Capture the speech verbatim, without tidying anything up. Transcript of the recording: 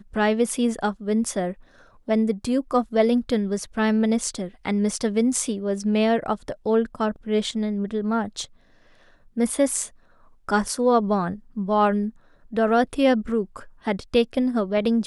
privacies of Windsor when the Duke of Wellington was Prime Minister and Mister Vincy was Mayor of the old corporation in Middlemarch. Missus Casaubon, born Dorothea Brooke, had taken her wedding